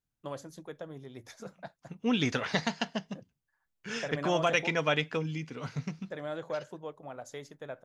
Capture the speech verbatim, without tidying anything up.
novecientos cincuenta mililitros. Un litro. Es como para que no parezca un litro. Terminamos de jugar fútbol como a las seis, siete de la